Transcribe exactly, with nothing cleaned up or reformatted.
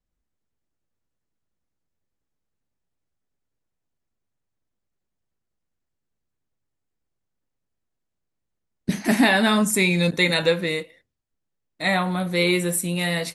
Não, sim, não tem nada a ver. É, uma vez, assim, é, acho